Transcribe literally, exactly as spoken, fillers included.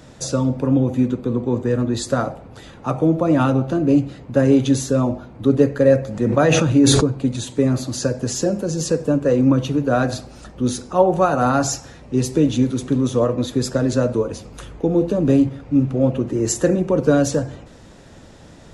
São promovido pelo governo do estado, acompanhado também da edição do decreto de baixo risco, que dispensam setecentas e setenta e uma atividades dos alvarás expedidos pelos órgãos fiscalizadores, como também um ponto de extrema importância